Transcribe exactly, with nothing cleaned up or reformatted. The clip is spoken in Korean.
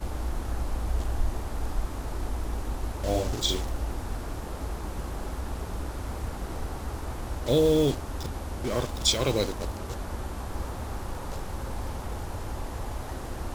어, 그치. 어, 그, 알아, 그치, 알아봐야 될 것 같아.